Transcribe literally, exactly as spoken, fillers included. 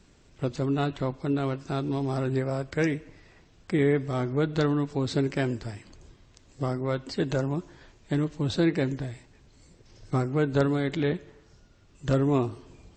પ્રથમના ચોપનના વચનાત્મા મહારાજે વાત કરી કે ભાગવત ધર્મનું પોષણ કેમ થાય, ભાગવત છે ધર્મ એનું પોષણ કેમ થાય. ભાગવત ધર્મ એટલે ધર્મ